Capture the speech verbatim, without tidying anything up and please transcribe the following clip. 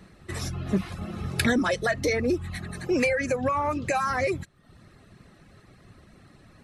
I might let Danny marry the wrong guy.